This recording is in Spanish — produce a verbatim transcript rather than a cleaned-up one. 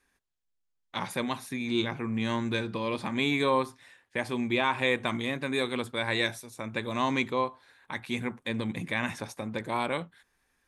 Hacemos así la reunión de todos los amigos, se hace un viaje. También he entendido que el hospedaje allá es bastante económico. Aquí en, Rep- en Dominicana es bastante caro.